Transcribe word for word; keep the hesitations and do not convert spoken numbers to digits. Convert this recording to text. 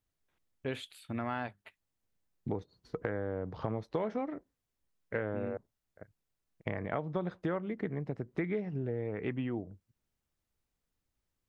قشطة انا معاك. بص، آه ب خمستاشر، آه مم. يعني افضل اختيار ليك ان انت تتجه ل اي بي يو.